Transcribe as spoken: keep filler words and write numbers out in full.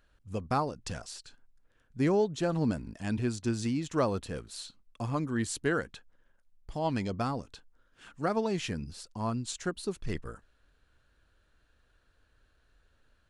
The Ballot Test. The Old Gentleman and His Diseased Relatives. A Hungry Spirit. Palming a Ballot. Revelations on Strips of Paper.